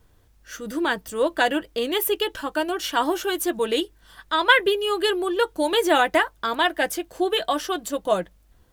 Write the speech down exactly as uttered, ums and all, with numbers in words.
শুধুমাত্র কারুর এনএসইকে ঠকানোর সাহস হয়েছে বলেই আমার বিনিয়োগের মূল্য কমে যাওয়াটা আমার কাছে খুবই অসহ্যকর।